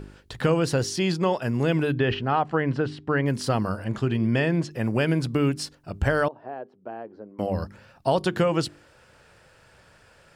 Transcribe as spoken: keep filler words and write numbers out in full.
Tecovas has seasonal and limited edition offerings this spring and summer, including men's and women's boots, apparel, hats, bags, and more. All Tecovas